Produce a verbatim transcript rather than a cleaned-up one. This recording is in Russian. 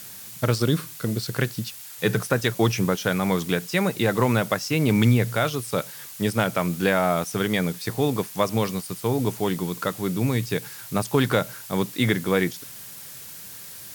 разрыв как бы сократить. Это, кстати, очень большая, на мой взгляд, тема и огромное опасение, мне кажется, не знаю, там для современных психологов, возможно, социологов. Ольга, вот как вы думаете, насколько, вот Игорь говорит, что